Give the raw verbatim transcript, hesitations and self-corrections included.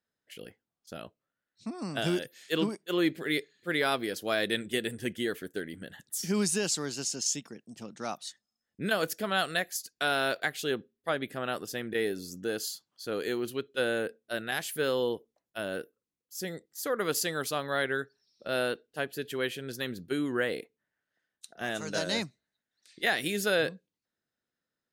actually. So hmm. uh, who, it'll who, it'll be pretty pretty obvious why I didn't get into gear for thirty minutes. Who is this, or is this a secret until it drops? No, it's coming out next. Uh, actually, it'll probably be coming out the same day as this. So it was with the a Nashville uh, sing, sort of a singer-songwriter uh, type situation. His name's Boo Ray. And, I've heard that uh, name. Yeah, he's a...